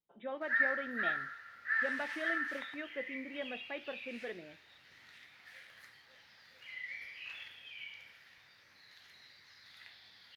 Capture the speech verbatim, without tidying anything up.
Jo el vaig veure immens i em va fer la impressió que tindríem espai per sempre més.